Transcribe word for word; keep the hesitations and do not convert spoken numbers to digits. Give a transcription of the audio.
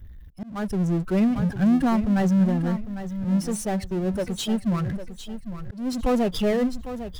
Martha was a grim and uncompromising whatever, and Missus Saxby looked like a chief mourner. Do you suppose I cared?